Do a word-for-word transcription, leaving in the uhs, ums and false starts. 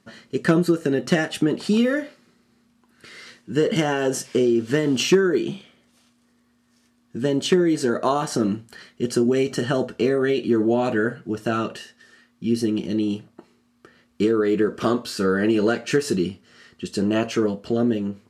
It comes with an attachment here that has a Venturi. Venturis are awesome. It's a way to help aerate your water without using any aerator pumps or any electricity. Just a natural plumbing